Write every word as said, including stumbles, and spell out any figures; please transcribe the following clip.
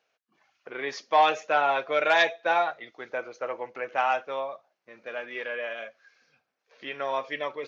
Risposta corretta, il quintetto è stato completato, niente da dire, fino, fino a questo